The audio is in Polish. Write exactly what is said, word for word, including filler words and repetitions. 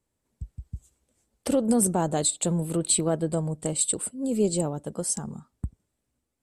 Trudno zbadać, czemu wróciła do domu teściów, nie wiedziała tego sama.